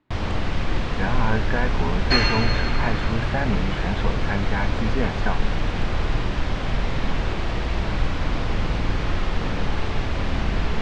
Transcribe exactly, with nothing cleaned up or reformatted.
然而该国最终只派出三名选手参加击剑项目。